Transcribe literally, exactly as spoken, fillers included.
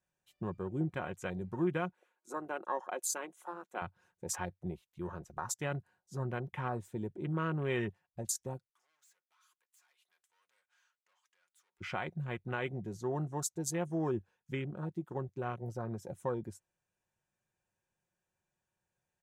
Nicht nur berühmter als seine Brüder, sondern auch als sein Vater, weshalb nicht Johann Sebastian, sondern Karl Philipp Emanuel als der große Bach bezeichnet wurde. Doch der zur Bescheidenheit neigende Sohn wusste sehr wohl, wem er die Grundlagen seines Erfolges